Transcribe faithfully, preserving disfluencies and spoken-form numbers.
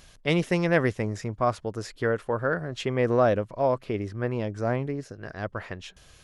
Anything and everything seemed possible to secure it for her, and she made light of all Katie's many anxieties and apprehensions.